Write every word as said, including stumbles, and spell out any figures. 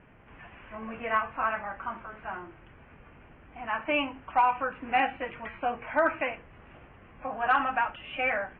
when we get outside of our comfort zone. And I think Crawford's message was so perfect for what I'm about to share.